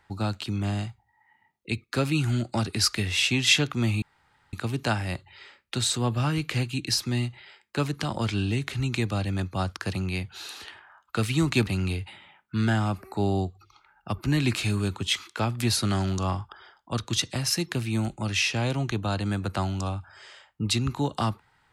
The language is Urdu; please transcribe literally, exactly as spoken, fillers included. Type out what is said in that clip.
ہوگا کہ میں ایک کوی ہوں اور اس کے شیرشک میں ہی کویتا ہے تو سوابھاوک ہے کہ اس میں کویتا اور لیکھنی کے بارے میں بات کریں گے، کویوں کے بارے میں میں آپ کو اپنے لکھے ہوئے کچھ کاویہ سناؤں گا اور کچھ ایسے کویوں اور شاعروں کے بارے میں بتاؤں گا جن کو آپ